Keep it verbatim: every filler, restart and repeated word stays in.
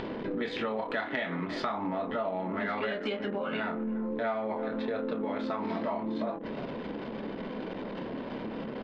Vi skulle åka hem samma dag. Men jag skulle till Göteborg. Ja, jag åker till Göteborg samma dag. Så att